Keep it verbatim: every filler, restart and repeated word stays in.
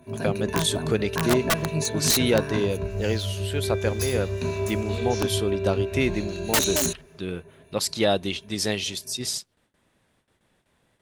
permet de se connecter. Aussi, il y a des, heu, les réseaux sociaux, ça permet, heu, des mouvements de solidarité, des mouvements de de lorsqu'il y a des des injustices.